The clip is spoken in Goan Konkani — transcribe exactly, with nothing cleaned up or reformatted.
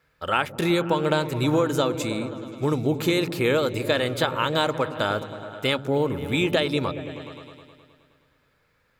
राष्ट्रीय पंगडांत निवड जावची म्हूण मुखेल खेळ अधिकाऱ्यांच्या आंगार पडटात तें पळोवन वीट आयली म्हाका.